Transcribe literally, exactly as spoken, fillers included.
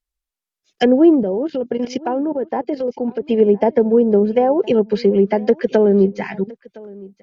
En Windows, la principal novetat és la compatibilitat amb Windows deu i la possibilitat de catalanitzar-ho.